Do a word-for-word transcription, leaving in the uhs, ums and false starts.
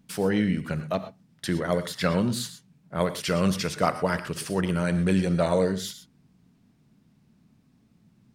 for you. You can up to Alex Jones. Alex Jones just got whacked with forty-nine million dollars